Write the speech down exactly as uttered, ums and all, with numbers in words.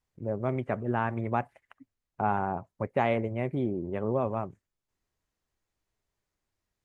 แบบว่ามีจับเวลามีวัดอ่าหัวใจอะไรเงี้ยพี่อยากรู้ว่าว่า